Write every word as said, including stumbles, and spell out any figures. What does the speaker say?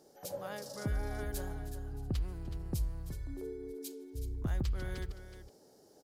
My brother, mm, my bird.